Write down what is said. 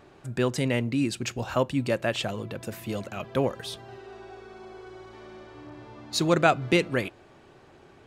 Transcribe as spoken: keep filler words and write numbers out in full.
built-in N Ds, which will help you get that shallow depth of field outdoors. So what about bitrate?